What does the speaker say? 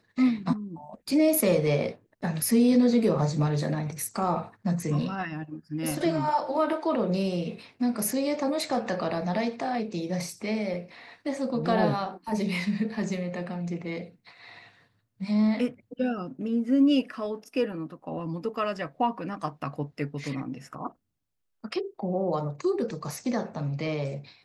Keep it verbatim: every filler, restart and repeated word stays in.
うんあうん。の、いちねん生で、あの、水泳の授業始まるじゃないですか、夏あ、に。はい、ありますね。でそれうん。が終わる頃に、なんか水泳楽しかったから習いたいって言い出して、で、そこかおお。ら始める、始めた感じで。ね。え、じゃあ、水に顔つけるのとかは元からじゃあ怖くなかった子ってことなんですか？結構、あの、プールとか好きだったので、